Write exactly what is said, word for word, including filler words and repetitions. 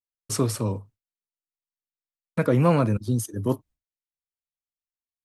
そうそう。なんか今までの人生でぼ